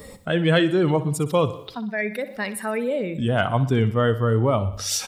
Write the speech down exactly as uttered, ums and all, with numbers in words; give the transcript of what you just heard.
Amy, how you doing? Welcome to the pod. I'm very good, thanks. How are you? Yeah, I'm doing very, very well.